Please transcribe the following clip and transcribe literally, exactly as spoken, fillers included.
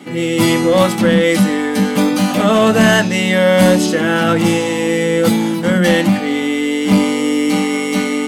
He most praise you. Oh, then the earth shall yield her increase.